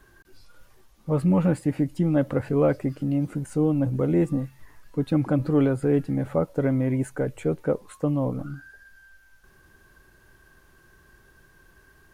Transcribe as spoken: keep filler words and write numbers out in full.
Возможность эффективной профилактики неинфекционных болезней путем контроля за этими факторами риска четко установлена.